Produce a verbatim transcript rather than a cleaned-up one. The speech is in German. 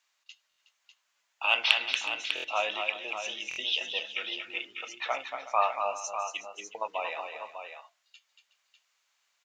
Anschließend beteiligte sie sich an der Pflege ihres kranken Vaters in Oberweier.